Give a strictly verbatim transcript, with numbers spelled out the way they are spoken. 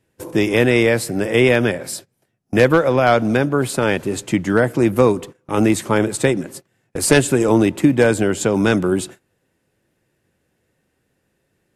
The N A S and the A M S never allowed member scientists to directly vote on these climate statements. Essentially, only two dozen or so members